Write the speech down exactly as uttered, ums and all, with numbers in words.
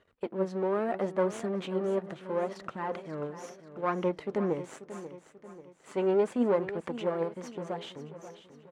It was more as though some genie of the forest-clad hills wandered through the mists, singing as he went with the joy of his possessions,